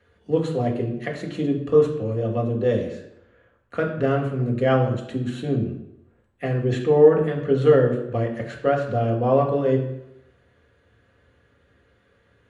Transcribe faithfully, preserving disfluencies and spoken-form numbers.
Looks like an executed postboy of other days, cut down from the gallows too soon, and restored and preserved by express diabolical aid.